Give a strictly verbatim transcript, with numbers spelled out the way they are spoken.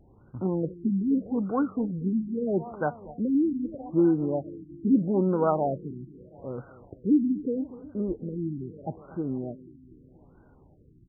все больше сближается на общение трибунного оратора с публикой и на общение.